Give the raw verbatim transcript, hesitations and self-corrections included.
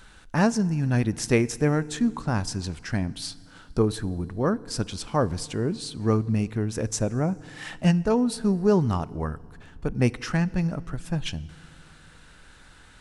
As in the United States, there are two classes of tramps: those who would work, such as harvesters, road makers, et cetera, and those who will not work, but make tramping a profession.